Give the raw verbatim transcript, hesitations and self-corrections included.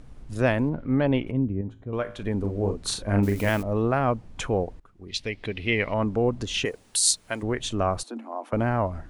Then many Indians collected in the woods and began a loud talk which they could hear on board the ships, and which lasted half an hour.